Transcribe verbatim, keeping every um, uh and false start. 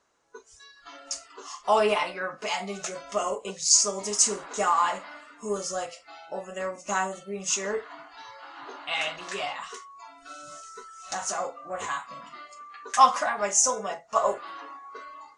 Oh yeah, you abandoned your boat and you sold it to a guy who was like over there with the guy with the green shirt. And yeah, that's how what happened. Oh crap, I sold my boat.